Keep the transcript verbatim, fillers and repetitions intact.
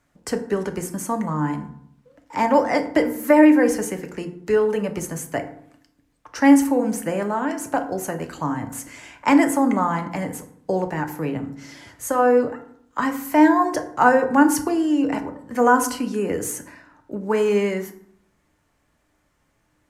to build a business online, and all, but very, very specifically building a business that transforms their lives, but also their clients. And it's online, and it's all about freedom. So I found oh, once we, the last two years, we've